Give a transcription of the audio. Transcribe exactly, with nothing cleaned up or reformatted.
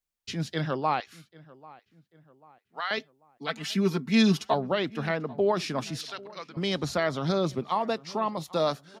in her life, in her life, in her life, right? Like if she was abused or raped or had an abortion or she slept with other men besides her husband, all that trauma stuff